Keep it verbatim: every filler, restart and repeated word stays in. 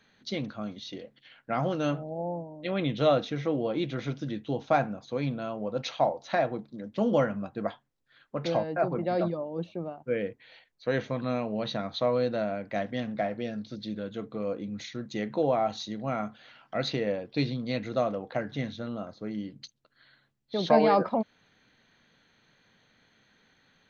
健康一些。然后呢，哦，因为你知道，其实我一直是自己做饭的，所以呢，我的炒菜会，中国人嘛，对吧？我炒对，就比较菜会比较油是吧？对，所以说呢，我想稍微的改变改变自己的这个饮食结构啊、习惯啊，而且最近你也知道的，我开始健身了，所以就稍微的。更要控